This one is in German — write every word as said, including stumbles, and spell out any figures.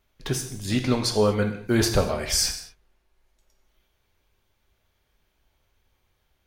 ältesten Siedlungsräumen Österreichs.